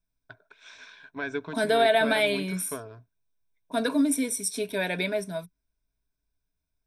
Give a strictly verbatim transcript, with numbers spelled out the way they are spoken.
Mas eu Quando eu continuei porque era eu era muito mais. fã. Quando eu comecei a assistir, que eu era bem mais nova.